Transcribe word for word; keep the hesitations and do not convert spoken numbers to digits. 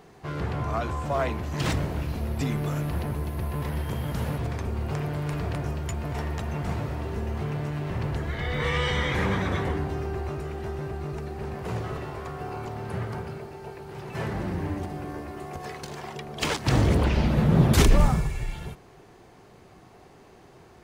I'll find you, demon.